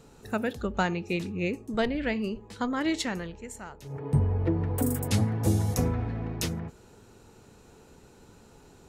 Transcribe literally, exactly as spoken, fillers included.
खबर को पाने के लिए बने रहें हमारे चैनल के साथ।